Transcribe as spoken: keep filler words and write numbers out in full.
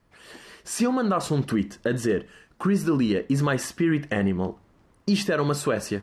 Se eu mandasse um tweet a dizer Chris D'Elia is my spirit animal, isto era uma Suécia.